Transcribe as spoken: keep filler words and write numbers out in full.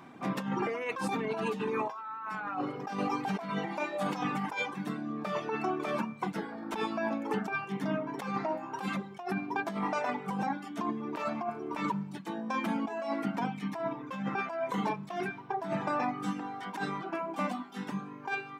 makes me wild.